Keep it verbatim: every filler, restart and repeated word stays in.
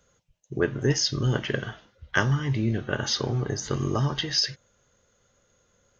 With this merger, Allied Universal is the largest